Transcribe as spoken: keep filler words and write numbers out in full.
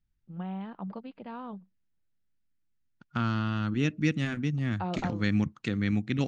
Ma á, ông có biết cái đó không? À, biết biết nha, biết nha. ờ Kiểu ờ về một kiểu về một cái đội